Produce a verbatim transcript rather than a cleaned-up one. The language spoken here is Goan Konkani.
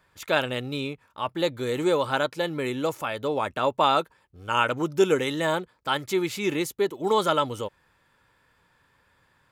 राजकारण्यांनी आपल्या गैरवेव्हारांतल्यान मेळिल्लो फायदो वाटावपाक नाडबुद्द लडयल्ल्यान तांचेविशीं रेस्पेत उणो जाला म्हजो.